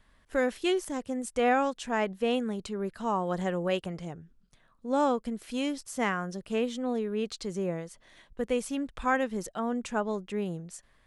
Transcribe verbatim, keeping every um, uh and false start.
For a few seconds, Daryl tried vainly to recall what had awakened him. Low, confused sounds occasionally reached his ears, but they seemed part of his own troubled dreams.